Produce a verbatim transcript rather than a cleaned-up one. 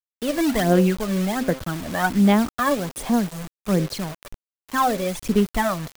Even though you will never come without, now I will tell you, for a jolt, how it is to be found.